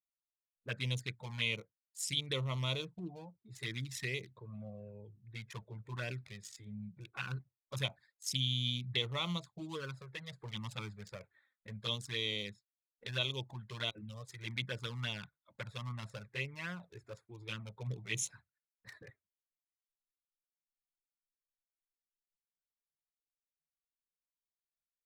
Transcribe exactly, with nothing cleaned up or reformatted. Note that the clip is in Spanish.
La tienes que comer sin derramar el jugo y se dice, como dicho cultural, que sin ah, o sea, si derramas jugo de la salteña es porque no sabes besar. Entonces, es algo cultural, ¿no? Si le invitas a una persona una salteña, estás juzgando cómo besa.